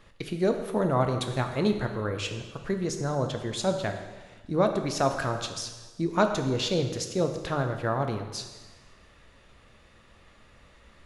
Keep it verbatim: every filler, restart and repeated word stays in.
If you go before an audience without any preparation or previous knowledge of your subject, you ought to be self-conscious. You ought to be ashamed to steal the time of your audience.